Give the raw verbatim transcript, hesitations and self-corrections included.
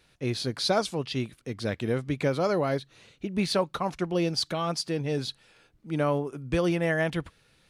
a successful chief executive, because otherwise he'd be so comfortably ensconced in his, you know, billionaire enterprise